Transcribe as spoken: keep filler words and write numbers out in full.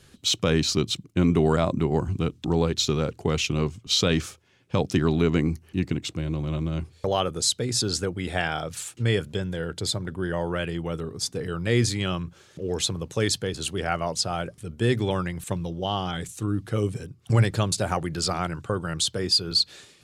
space that's indoor, outdoor that relates to that question of safe, healthier living. You can expand on that, I know. A lot of the spaces that we have may have been there to some degree already, whether it was the Airnasium or some of the play spaces we have outside. The big learning from the Y through COVID when it comes to how we design and program spaces